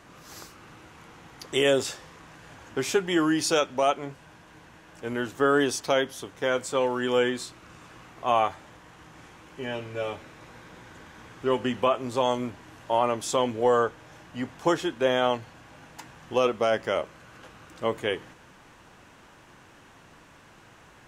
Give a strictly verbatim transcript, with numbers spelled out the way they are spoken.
is there should be a reset button, and there's various types of C A D cell relays, uh, and uh, there'll be buttons on on them somewhere. You push it down, let it back up. Okay.